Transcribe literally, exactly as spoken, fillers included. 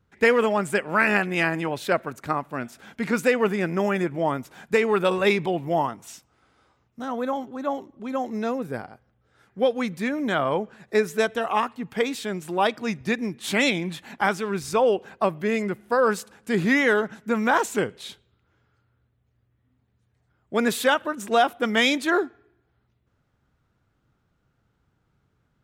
They were the ones that ran the annual Shepherds Conference because they were the anointed ones. They were the labeled ones. No, we don't, we don't, we don't know that. What we do know is that their occupations likely didn't change as a result of being the first to hear the message. When the shepherds left the manger,